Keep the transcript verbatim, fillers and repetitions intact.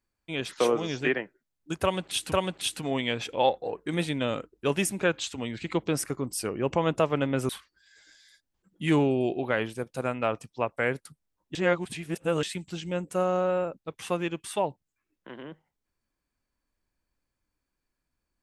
Testemunhas, li- literalmente, literalmente testemunhas. Oh, oh, imagina, ele disse-me que era testemunhas. O que é que eu penso que aconteceu? Ele provavelmente estava na mesa e o, o gajo deve estar a andar tipo lá perto e chega a gostos delas simplesmente a, a persuadir o pessoal. Uhum.